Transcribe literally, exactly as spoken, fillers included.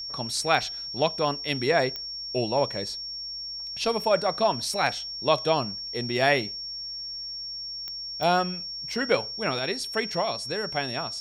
com slash locked on N B A, all lowercase. Shopify.com slash locked on N B A. Um, Truebill, we know what that is. Free trials. They're a pain in the ass.